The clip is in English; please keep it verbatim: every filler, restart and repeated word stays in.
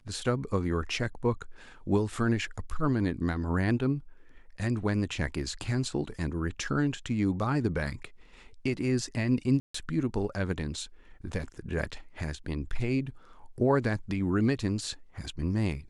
The stub of your checkbook will furnish a permanent memorandum, and when the check is canceled and returned to you by the bank, it is an indisputable evidence that the debt has been paid or that the remittance has been made.